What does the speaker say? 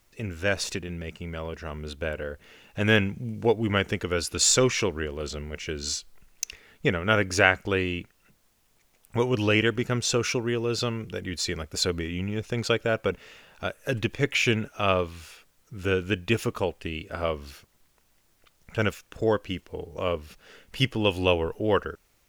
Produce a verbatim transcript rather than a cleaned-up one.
invested in making melodramas better. And then what we might think of as the social realism, which is, you know, not exactly what would later become social realism that you'd see in like the Soviet Union, things like that, but uh, a depiction of the the difficulty of kind of poor people, of people of lower order.